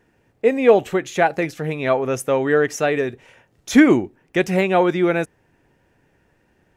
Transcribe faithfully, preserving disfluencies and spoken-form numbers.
In the old Twitch chat, thanks for hanging out with us, though. We are excited to get to hang out with you, and as